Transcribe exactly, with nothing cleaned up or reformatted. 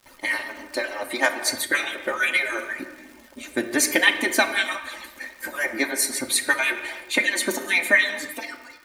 And uh, if you haven't subscribed already, or you've been disconnected somehow, go ahead and give us a subscribe. Share this with all your friends and family.